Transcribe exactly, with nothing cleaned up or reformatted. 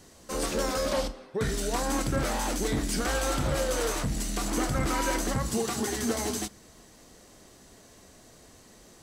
We want that, we tell it. But none of them can put we down.